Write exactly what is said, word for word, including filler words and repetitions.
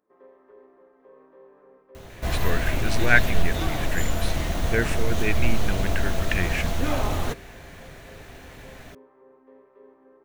Distortion is lacking in these dreams, therefore they need no interpretation.